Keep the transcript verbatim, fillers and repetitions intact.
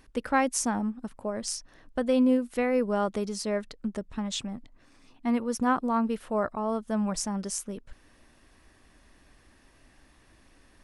They cried some, of course, but they knew very well they deserved the punishment, and it was not long before all of them were sound asleep.